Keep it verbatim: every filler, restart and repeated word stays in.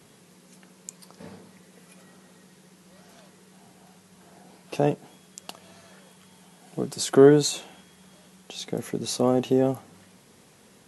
Okay, with the screws, just go through the side here,